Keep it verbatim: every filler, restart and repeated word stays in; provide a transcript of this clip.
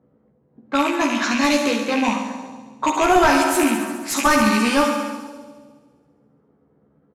どんなに離れていても、心はいつもそばにいるよ。